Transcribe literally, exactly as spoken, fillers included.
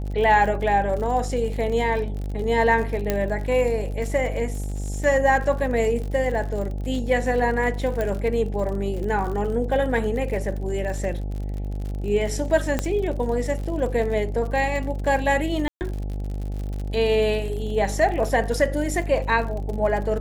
Claro, claro, no, sí, genial, genial Ángel, de verdad que ese, ese dato que me diste de la tortilla se la Nacho, pero es que ni por mí, no, no, nunca lo imaginé que se pudiera hacer. Y es súper sencillo, como dices tú, lo que me toca es buscar la harina eh, y hacerlo. O sea, entonces tú dices que hago como la tortilla